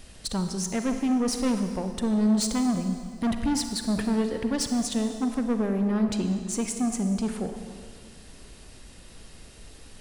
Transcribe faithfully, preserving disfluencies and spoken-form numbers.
Stances everything was favourable to an understanding, and peace was concluded at Westminster on February nineteenth, sixteen seventy-four.